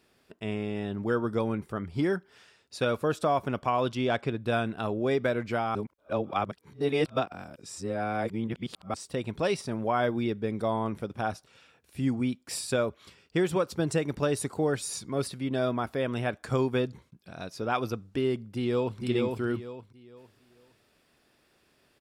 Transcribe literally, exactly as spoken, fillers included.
and where we're going from here. So first off, an apology. I could have done a way better job. Oh, it is, but uh, what's taking place and why we have been gone for the past few weeks. So here's what's been taking place. Of course, most of you know my family had COVID, uh, so that was a big deal getting deal, through. Deal, deal.